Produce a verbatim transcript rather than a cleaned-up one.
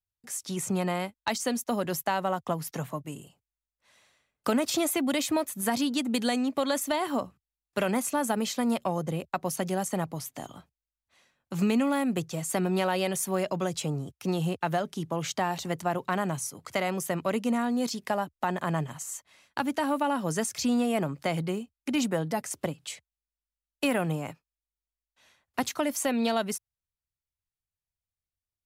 Stísněné, až jsem z toho dostávala klaustrofobii. Konečně si budeš moct zařídit bydlení podle svého, pronesla zamyšleně Audrey a posadila se na postel. V minulém bytě jsem měla jen svoje oblečení, knihy a velký polštář ve tvaru ananasu, kterému jsem originálně říkala pan Ananas, a vytahovala ho ze skříně jenom tehdy, když byl Dax pryč. Ironie. Ačkoliv jsem měla vys...